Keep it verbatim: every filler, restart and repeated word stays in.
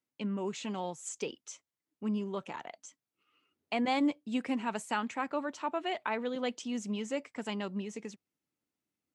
emotional state when you look at it. And then you can have a soundtrack over top of it. I really like to use music because I know music is